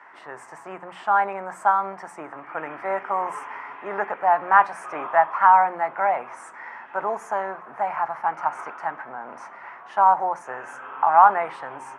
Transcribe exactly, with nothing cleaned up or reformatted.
To see them shining in the sun, to see them pulling vehicles. You look at their majesty, their power and their grace, but also they have a fantastic temperament. Shire horses are our nation's